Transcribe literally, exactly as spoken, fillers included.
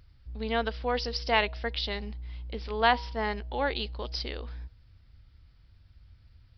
we know the force of static friction is less than or equal to